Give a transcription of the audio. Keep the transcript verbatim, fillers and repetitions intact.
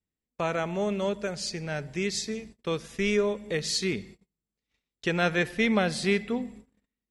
παρά μόνο όταν συναντήσει το Θείο Εσύ και να δεθεί μαζί Του